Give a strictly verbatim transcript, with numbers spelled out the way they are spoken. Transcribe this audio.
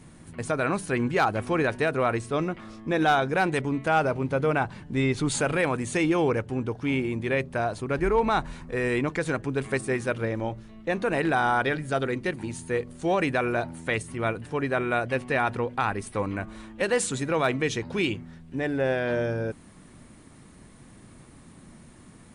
è stata la nostra inviata fuori dal Teatro Ariston nella grande puntata, puntatona di, su Sanremo di sei ore appunto qui in diretta su Radio Roma eh, in occasione appunto del Festival di Sanremo, e Antonella ha realizzato le interviste fuori dal festival, fuori dal, del Teatro Ariston, e adesso si trova invece qui nel